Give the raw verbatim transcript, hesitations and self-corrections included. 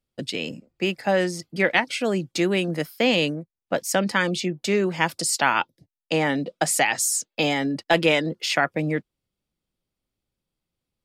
because you're actually doing the thing, but sometimes you do have to stop and assess and, again, sharpen your